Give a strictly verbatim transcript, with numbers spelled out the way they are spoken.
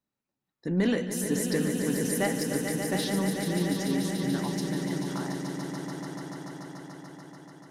The millet system was a set of confessional communities in the Ottoman Empire.